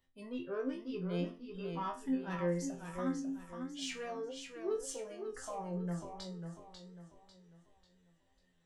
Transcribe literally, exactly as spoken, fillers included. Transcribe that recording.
In the early evening, he often utters a fun, shrill, whistling call note.